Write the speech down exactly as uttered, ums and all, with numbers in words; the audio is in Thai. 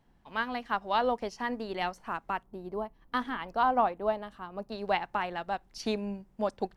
มากเลยค่ะเพราะว่าโลเคชั่นดีแล้วสถาปัตย์ดีด้วยอาหารก็อร่อยด้วยนะคะเมื่อกี้แวะไปแล้วแบบชิมหมดทุก